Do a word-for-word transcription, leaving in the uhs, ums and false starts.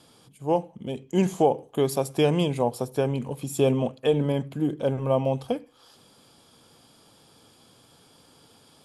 Tu vois? Mais une fois que ça se termine, genre ça se termine officiellement, elle m'aime plus, elle me l'a montré,